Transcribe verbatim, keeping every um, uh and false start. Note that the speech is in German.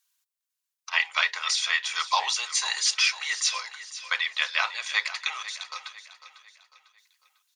Ein weiteres Feld für Bausätze ist Spielzeug, bei dem der Lerneffekt genutzt wird.